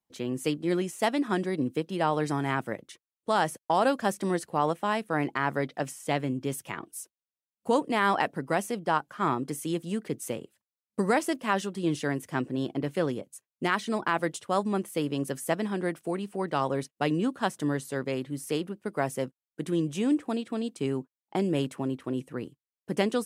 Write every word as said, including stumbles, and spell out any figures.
save nearly seven hundred fifty dollars on average. Plus, auto customers qualify for an average of seven discounts. Quote now at Progressive dot com to see if you could save. Progressive Casualty Insurance Company and Affiliates. National average twelve-month savings of seven hundred forty-four dollars by new customers surveyed who saved with Progressive between June twenty twenty-two and May twenty twenty-three. Potential